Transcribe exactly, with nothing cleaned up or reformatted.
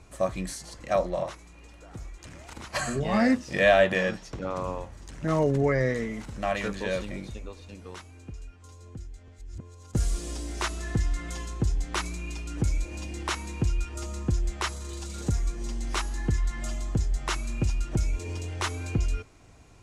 fucking outlaw. What? Yeah, I did. No. No way. Not even Triple, joking. Single, single, single.